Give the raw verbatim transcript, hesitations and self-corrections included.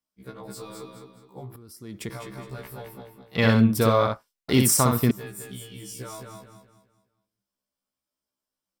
You can also obviously check out the platform, and uh, it's something that is um,